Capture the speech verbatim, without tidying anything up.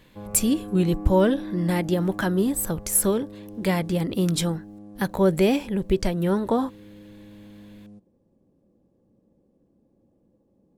T. Willy Paul, Nadia Mukami, Sauti Sol, Guardian Angel. Akodhe, Lupita Nyong'o,